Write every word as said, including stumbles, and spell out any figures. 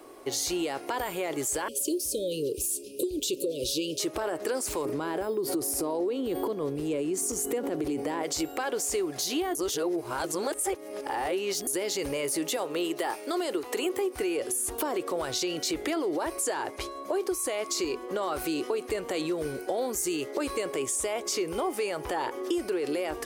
Energia para realizar seus sonhos. Conte com a gente para transformar a luz do sol em economia e sustentabilidade para o seu dia. Hoje o Razuma Zé Genésio de Almeida, número trinta e três. Fale com a gente pelo WhatsApp oito sete nove oito um onze oito sete nove zero. Hidroeletro